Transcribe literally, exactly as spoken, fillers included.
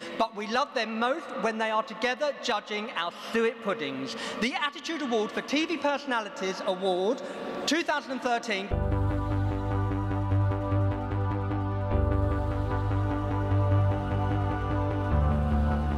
But we love them most when they are together judging our suet puddings. The Attitude Award for T V Personalities Award two thousand thirteen.